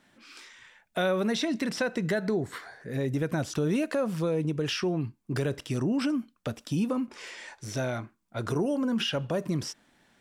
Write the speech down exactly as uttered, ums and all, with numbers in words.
В начале тридцатых годов девятнадцатого века в небольшом городке Ружин под Киевом за огромным шаббатным